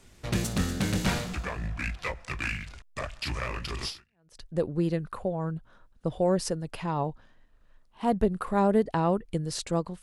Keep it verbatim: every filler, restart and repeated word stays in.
That wheat and corn, the horse and the cow, had been crowded out in the struggle